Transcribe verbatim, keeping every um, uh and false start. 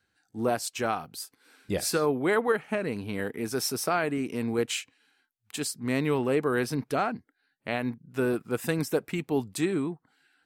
less jobs. Yes. So where we're heading here is a society in which just manual labor isn't done. And the, the things that people do